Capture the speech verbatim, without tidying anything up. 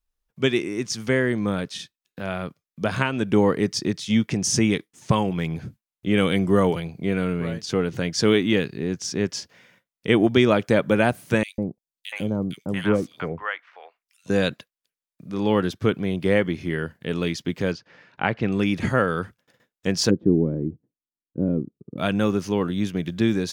but it, it's very much uh, behind the door. It's it's you can see it foaming, you know, and growing, you know what I mean, right. sort of thing. So it, yeah, it's it's it will be like that. But I think, and I'm I'm and grateful, I'm grateful that the Lord has put me and Gabby here, at least, because I can lead her in such a way. Uh, I know that the Lord will use me to do this,